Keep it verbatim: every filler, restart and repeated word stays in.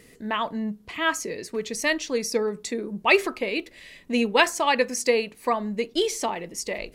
mountain passes, which essentially served to bifurcate the west side of the state from the east side of the state.